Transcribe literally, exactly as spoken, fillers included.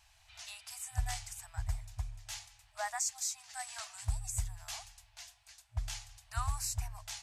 いけずなナイト様ね。私の心配を胸にするの？どうしても